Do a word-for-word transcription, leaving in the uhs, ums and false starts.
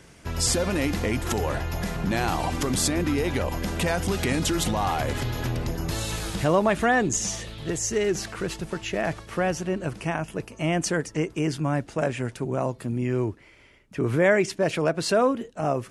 seven eight eight four. Now, from San Diego, Catholic Answers Live. Hello, my friends. This is Christopher Check, president of Catholic Answers. It is my pleasure to welcome you to a very special episode of